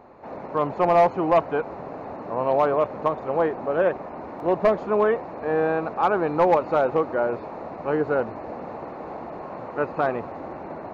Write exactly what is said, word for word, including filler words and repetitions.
from someone else who left it. I don't know why you left the tungsten weight, but hey, a little tungsten weight, and I don't even know what size hook, guys. Like I said, that's tiny.